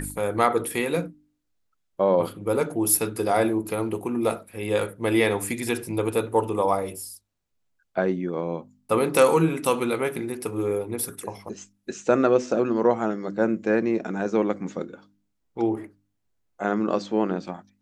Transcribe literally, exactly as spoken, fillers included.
في معبد فيلة، اه. واخد بالك، والسد العالي والكلام ده كله، لا هي مليانة، وفي جزيرة النباتات برضو لو عايز. ايوه اه. طب انت قول لي، طب الأماكن اللي انت ب- نفسك اس- تروحها. اس- استنى بس قبل ما نروح على مكان تاني، انا عايز اقول لك مفاجأة. قول. انا من اسوان يا صاحبي.